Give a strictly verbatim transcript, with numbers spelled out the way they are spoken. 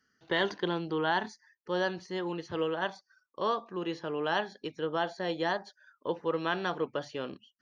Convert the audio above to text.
Els pèls glandulars poden ser unicel·lulars o pluricel·lulars i trobar-se aïllats o formant agrupacions.